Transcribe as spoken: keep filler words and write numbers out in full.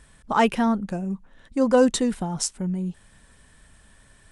I can't go. You'll go too fast for me.